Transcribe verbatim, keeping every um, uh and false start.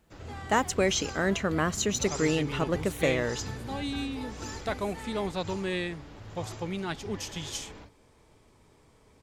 That's where she earned her master's degree in public affairs. No i taką chwilą zadumy powspominać, uczcić